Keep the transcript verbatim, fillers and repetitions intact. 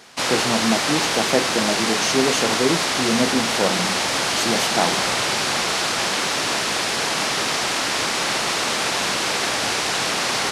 Els normatius que afecten la direcció de serveis i emet informe, si escau.